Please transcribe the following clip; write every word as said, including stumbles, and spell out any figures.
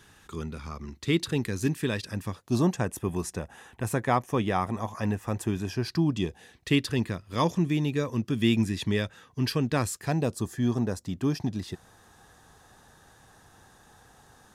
Gründe haben. Teetrinker sind vielleicht einfach gesundheitsbewusster. Das ergab vor Jahren auch eine französische Studie. Teetrinker rauchen weniger und bewegen sich mehr. Und schon das kann dazu führen, dass die durchschnittliche